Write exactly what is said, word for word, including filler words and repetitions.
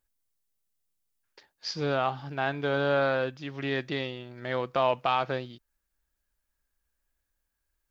是啊，难得的吉卜力的电影没有到八分以